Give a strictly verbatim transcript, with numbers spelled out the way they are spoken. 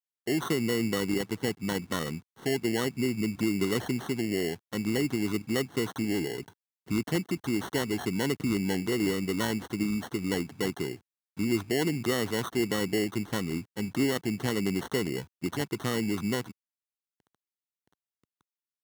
Also known by the epithet Madman, fought the white movement during the Russian Civil War, and later was a bloodthirsty warlord. He attempted to establish a monarchy in Mongolia and the lands to the east of Lake Baikal. He was born in Graz, Austria by Balkan family, and grew up in Tallinn in Estonia, which at the time was not